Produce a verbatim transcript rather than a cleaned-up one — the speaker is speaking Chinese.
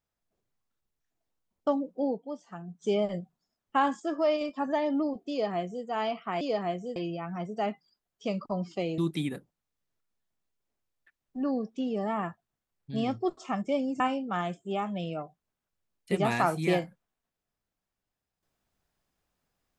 动物不常见，它是会它是在陆地的，还是在海地的，还是海洋，还是在天空飞的？陆地的。陆地的啦。你的嗯，不常见，在马来西亚没有，比较在马来西亚少见。